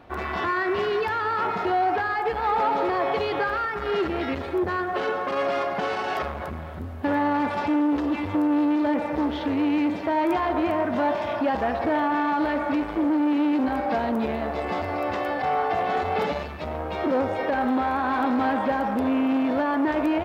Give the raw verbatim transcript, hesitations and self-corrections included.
Я дождалась весны наконец. Просто мама забыла навек.